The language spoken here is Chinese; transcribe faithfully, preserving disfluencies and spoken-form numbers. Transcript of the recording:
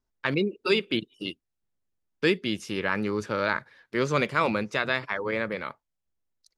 I mean 对比起对比起燃油车啦，比如说你看我们家在海威那边哦，